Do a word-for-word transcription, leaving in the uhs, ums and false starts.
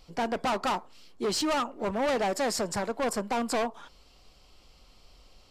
简单的报告，也希望我们未来在审查的过程当中，